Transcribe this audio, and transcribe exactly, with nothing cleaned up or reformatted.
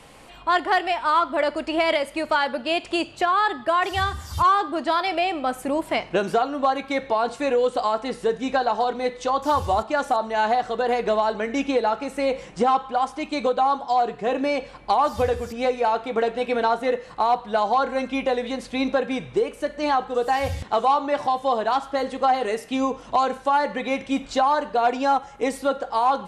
और घर में आग भड़क उठी है। रेस्क्यू फायर ब्रिगेड की चार गाड़ियां आग बुझाने में मसरूफ हैं। रमजान मुबारक के पांचवें रोज आतिश ज़दगी का लाहौर में चौथा वाकया सामने आया है। खबर है गवाल मंडी के इलाके से, जहां प्लास्टिक के गोदाम और घर में आग भड़क उठी है। ये आग के भड़कने के मनाजिर आप लाहौर रंग की टेलीविजन स्क्रीन पर भी देख सकते हैं। आपको बताएं, अवाम में खौफ और हरास फैल चुका है। रेस्क्यू और फायर ब्रिगेड की चार गाड़ियां इस वक्त आग